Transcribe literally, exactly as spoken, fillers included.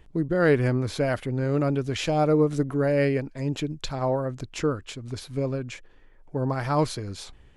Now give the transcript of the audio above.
We buried him this afternoon under the shadow of the grey and ancient tower of the church of this village where my house is.